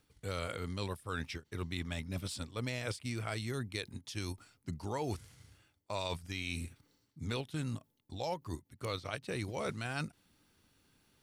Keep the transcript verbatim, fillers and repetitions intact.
uh, Miller Furniture. It'll be magnificent. Let me ask you how you're getting to the growth of the Milton Law Group, because I tell you what, man,